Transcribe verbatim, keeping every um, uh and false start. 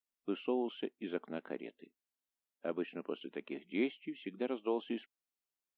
высовывался из окна кареты. Обычно после таких действий всегда раздавался испуг.